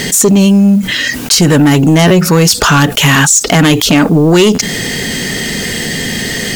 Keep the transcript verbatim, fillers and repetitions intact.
listening to the Magnetic Voice podcast, and I can't wait